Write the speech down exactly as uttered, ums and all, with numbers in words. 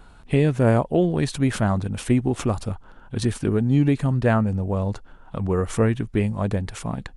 Here they are always to be found in a feeble flutter, as if they were newly come down in the world, and were afraid of being identified.